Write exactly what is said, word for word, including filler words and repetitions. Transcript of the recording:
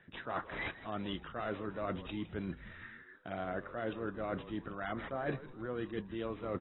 truck on the Chrysler, Dodge, Jeep, and uh, Chrysler, Dodge, Jeep, and Ram side. Really good deals out